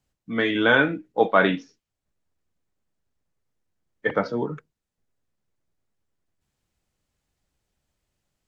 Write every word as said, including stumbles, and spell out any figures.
¿Milán o París? ¿Estás seguro?